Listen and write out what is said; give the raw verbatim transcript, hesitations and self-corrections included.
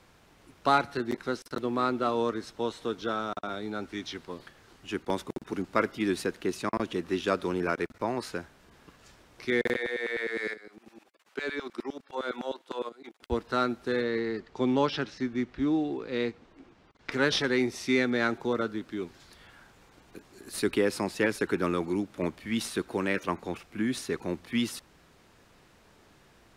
parte di questa domanda ho risposto già in anticipo. Je pense que pour une partie de cette question, j'ai déjà donné la réponse. Che per il gruppo è molto importante conoscersi di più e crescere insieme ancora di più. Ce qui est essentiel, c'est que dans le groupe, on puisse se connaître encore plus et qu'on puisse